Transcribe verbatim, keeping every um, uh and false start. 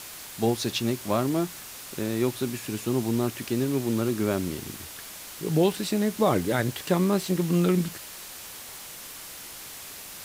bol seçenek var mı? Ee, yoksa bir süre sonra bunlar tükenir mi? Bunlara güvenmeyelim mi? Bol seçenek var. Yani tükenmez çünkü bunların bir